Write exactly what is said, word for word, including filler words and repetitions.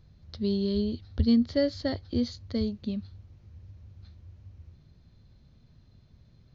принцесса из тайги